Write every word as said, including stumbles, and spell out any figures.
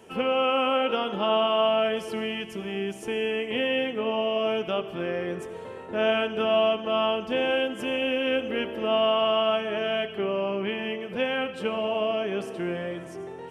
Heard on high, sweetly singing o'er the plains, and the mountains in reply echoing their joyous strains.